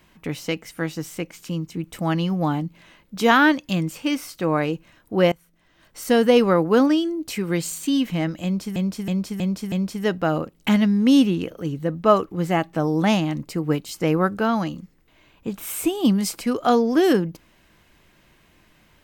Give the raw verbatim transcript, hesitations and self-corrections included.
chapter six, verses sixteen through twenty-one, John ends his story with, "So they were willing to receive him into, into, into, into, into the boat, and immediately the boat was at the land to which they were going." It seems to allude